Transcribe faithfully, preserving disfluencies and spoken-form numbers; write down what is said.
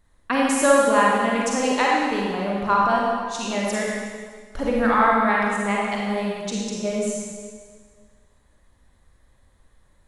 I am so glad that I may tell you everything, my own papa, she answered, putting her arm around his neck and laying her cheek to his.